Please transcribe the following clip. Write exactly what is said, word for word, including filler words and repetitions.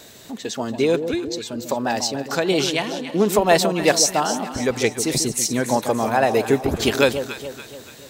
Donc, que ce soit un D E P, que ce soit une formation collégiale ou une formation universitaire. Puis l'objectif, c'est de signer un contrat moral avec eux pour qu'ils reviennent.